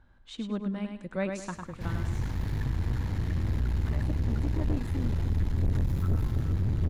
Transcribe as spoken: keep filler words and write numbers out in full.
she would make the great sacrifice.